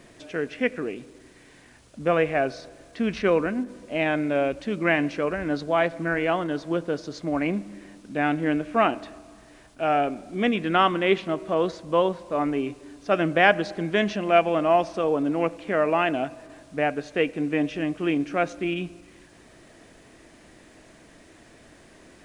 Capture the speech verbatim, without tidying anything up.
Church, Hickory. Billy has two children and uh, two grandchildren, and his wife, Mary Ellen, is with us this morning down here in the front. Uh, many denominational posts, both on the Southern Baptist Convention level and also in the North Carolina Baptist State Convention, including trustee,